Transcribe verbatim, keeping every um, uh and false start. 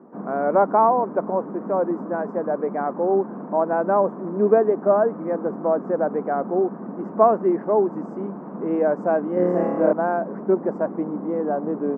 Un record de construction résidentielle à Bécancour. On annonce une nouvelle école qui vient de se bâtir à Bécancour. Il se passe des choses ici et euh, ça vient simplement, je trouve que ça finit bien l'année deux mille.